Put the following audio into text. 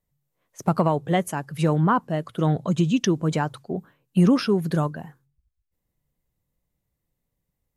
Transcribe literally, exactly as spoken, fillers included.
Spakował plecak, wziął mapę, którą odziedziczył po dziadku i ruszył w drogę.